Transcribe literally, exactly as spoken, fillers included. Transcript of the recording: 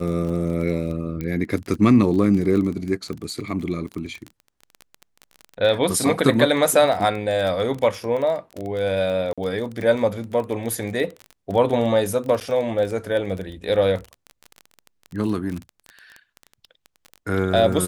آه يعني كنت اتمنى والله ان ريال مدريد يكسب، بس الحمد لله على كل شيء. آه، بص، بس ممكن اكتر نتكلم ماتش. مثلا عن آه، عيوب برشلونة و- وعيوب ريال مدريد برضو الموسم ده، وبرضو مميزات برشلونة ومميزات ريال مدريد. ايه رأيك؟ يلا بينا. آه، آه بص